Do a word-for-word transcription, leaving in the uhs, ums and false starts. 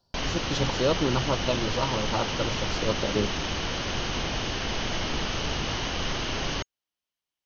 ست شخصيات من أحمد حلمي صح؟ ولا مش عارف، تلات شخصيات تقريبا.